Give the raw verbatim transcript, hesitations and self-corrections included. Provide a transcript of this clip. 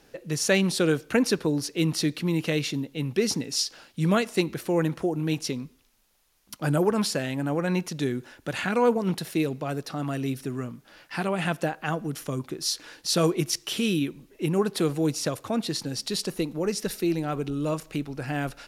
the same sort of principles into communication in business. You might think before an important meeting, I know what I'm saying, I know what I need to do, but how do I want them to feel by the time I leave the room? How do I have that outward focus? So it's key, in order to avoid self-consciousness, just to think, what is the feeling I would love people to have